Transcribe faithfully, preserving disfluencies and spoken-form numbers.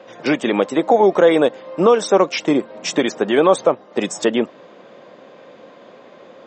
Жители материковой Украины ноль сорок четыре четыреста девяносто тридцать один.